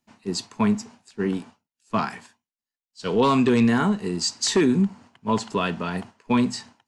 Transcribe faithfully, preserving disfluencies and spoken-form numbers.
is zero point three five. So all I'm doing now is two multiplied by zero point